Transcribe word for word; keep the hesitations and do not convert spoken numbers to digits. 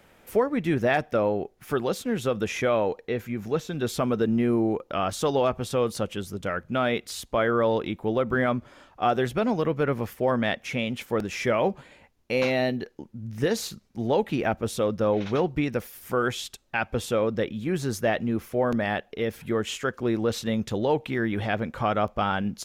Before we do that, though, for listeners of the show, if you've listened to some of the new uh, solo episodes, such as The Dark Knight, Spiral, Equilibrium, uh, there's been a little bit of a format change for the show. And this Loki episode, though, will be the first episode that uses that new format if you're strictly listening to Loki or you haven't caught up on